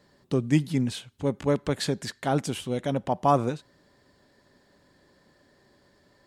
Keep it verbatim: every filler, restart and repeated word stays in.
τον Dickens που, που έπαιξε τις κάλτσες του, έκανε παπάδες.